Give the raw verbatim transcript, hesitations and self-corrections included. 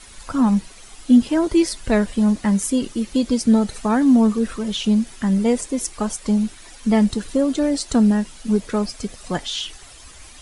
Come, inhale this perfume and see if it is not far more refreshing and less disgusting than to fill your stomach with roasted flesh.